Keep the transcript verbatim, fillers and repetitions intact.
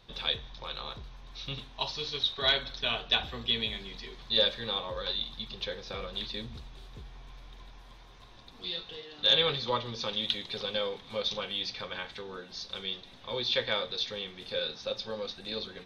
Tight, why not? Also subscribe to uh, Dat Pro Gaming on YouTube. Yeah, if you're not already, you can check us out on YouTube. We updated. Anyone who's watching this on YouTube, because I know most of my views come afterwards, I mean, always check out the stream because that's where most of the deals are going to